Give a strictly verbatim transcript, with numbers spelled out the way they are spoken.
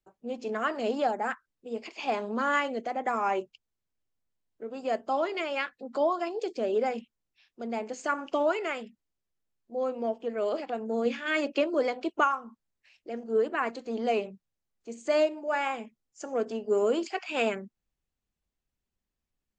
như chị nói nãy giờ đó, bây giờ khách hàng mai người ta đã đòi rồi, bây giờ tối nay á cố gắng cho chị đây, mình làm cho xong tối nay mười một giờ rưỡi hoặc là mười hai giờ kém mười lăm cái bon, làm gửi bài cho chị liền, chị xem qua xong rồi chị gửi khách hàng.